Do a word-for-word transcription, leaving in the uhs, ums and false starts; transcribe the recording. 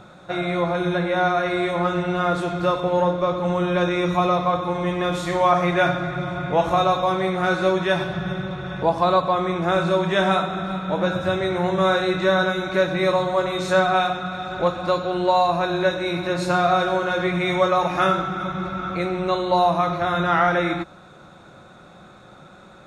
أيها يا أيها الناس اتقوا ربكم الذي خلقكم من نفس واحدة وخلق منها زوجها وخلق منها زوجها وبث منهما رجالا كثيرا ونساء واتقوا الله الذي تساءلون به والأرحام إن الله كان عليكم